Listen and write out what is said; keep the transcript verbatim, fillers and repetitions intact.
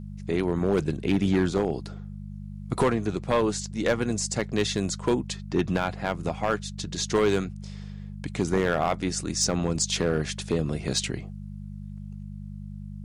They were more than eighty years old. According to the Post, the evidence technicians, quote, did not have the heart to destroy them because they are obviously someone's cherished family history.